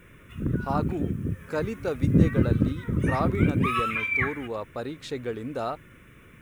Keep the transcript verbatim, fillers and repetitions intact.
ಹಾಗೂ ಕಲಿತ ವಿದ್ಯೆಗಳಲ್ಲಿ ಪ್ರಾವೀಣತೆಯನ್ನು ತೋರುವ ಪರೀಕ್ಷೆಗಳಿಂದ